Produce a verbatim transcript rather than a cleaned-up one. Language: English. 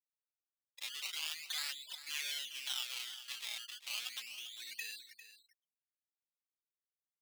At the same time, fears and arrows began to fall among the leaders.